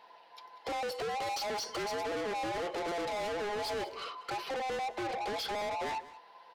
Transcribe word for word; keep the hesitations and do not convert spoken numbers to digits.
Tres de les escenes de la documental que forma part del